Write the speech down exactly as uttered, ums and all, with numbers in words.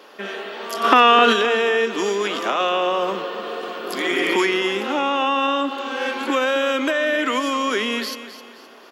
Alleluia, quia